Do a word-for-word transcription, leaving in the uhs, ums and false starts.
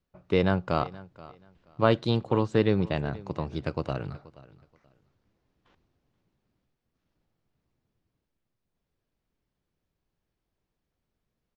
で、なんか、バイキン殺せるみたいなことも聞いたことあるな。